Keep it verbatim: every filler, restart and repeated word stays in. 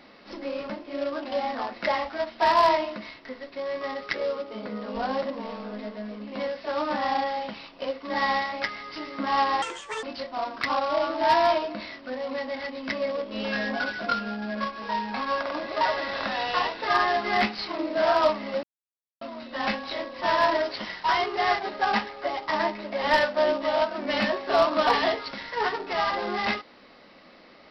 To be with you again, I'll sacrifice. Cause the feeling that I feel within the world and world doesn't make me feel so high. It's nice to smile. Get your phone call right, but I'd rather have you here with me next to me. I gotta let you know, without your touch, I never thought that I could ever love a man so much. I've gotta let